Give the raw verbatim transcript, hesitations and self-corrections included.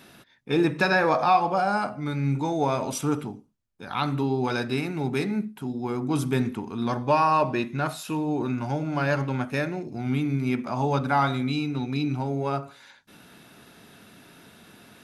اللي ابتدى يوقعه بقى من جوه أسرته. عنده ولدين وبنت وجوز بنته، الأربعة بيتنافسوا إن هم ياخدوا مكانه، ومين يبقى هو دراع اليمين ومين هو